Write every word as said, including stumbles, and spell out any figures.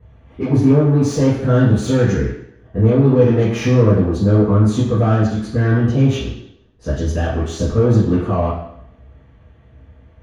It was the only safe kind of surgery, and the only way to make sure there was no unsupervised experimentation, such as that which supposedly caused